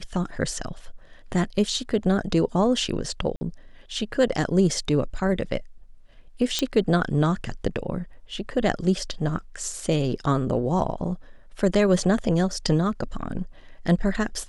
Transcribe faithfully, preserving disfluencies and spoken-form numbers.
thought herself that if she could not do all she was told, she could at least do a part of it. If she could not knock at the door, she could at least knock, say, on the wall, for there was nothing else to knock upon, and perhaps